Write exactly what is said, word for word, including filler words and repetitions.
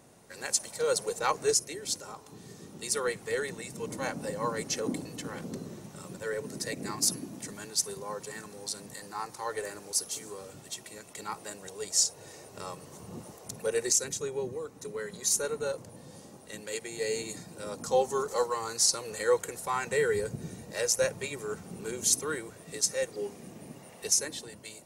And that's because without this deer stop, these are a very lethal trap. They are a choking trap. Um, and they're able to take down some tremendously large animals and, and non-target animals that you uh, that you can, cannot then release. Um, but it essentially will work to where you set it up in maybe a uh, culvert, a run, some narrow confined area. As that beaver moves through, his head will essentially be